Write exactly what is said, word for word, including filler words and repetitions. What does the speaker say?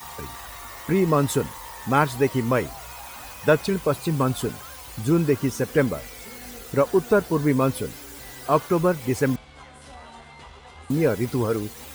pre monsoon मार्चदेखि मई, दक्षिण पश्चिम monsoon जुनदेखि September र उत्तर पूर्वी monsoon October December ऋतुहरू